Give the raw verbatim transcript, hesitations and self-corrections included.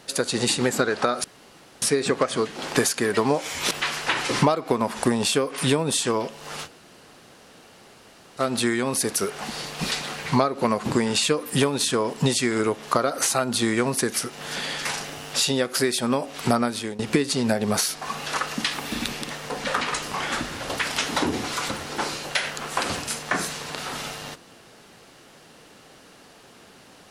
下地に示された聖書箇所ですけれども、マルコの福音書よん章さんじゅうよん節、マルコの福音書よん章にじゅうろくからさんじゅうよん節、新約聖書のななじゅうにページになります。